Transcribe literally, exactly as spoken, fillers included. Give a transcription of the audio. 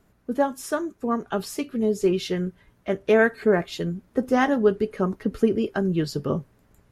Without some form of synchronization and error correction, the data would become completely unusable.